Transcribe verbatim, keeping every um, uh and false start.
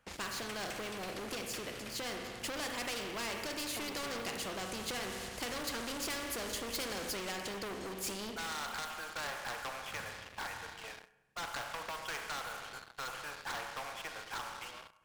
发生了规模五点七的地震，除了台北以外，各地区都能感受到地震。台东长滨乡则出现了最大震度五级。那它是在台东县的基台这边，那感受到最大的是的是台东县的长滨，